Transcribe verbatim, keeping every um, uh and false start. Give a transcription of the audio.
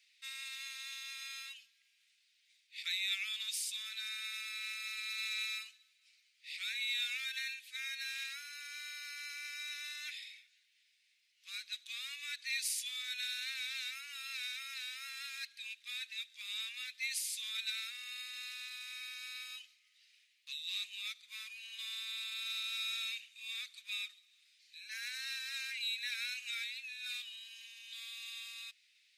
حي على الصلاة حي على الفلاح قد قامت الصلاة قد قامت الصلاة الله أكبر الله أكبر لا إله إلا الله.